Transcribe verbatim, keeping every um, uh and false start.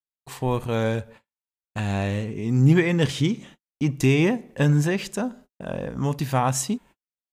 voor uh, uh, nieuwe energie, ideeën, inzichten, uh, motivatie.